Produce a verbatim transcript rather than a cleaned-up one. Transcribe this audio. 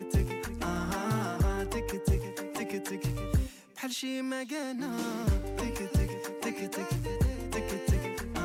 تك آه تك تك تك تك بحال شي مكانة تك تك تك تك تك تك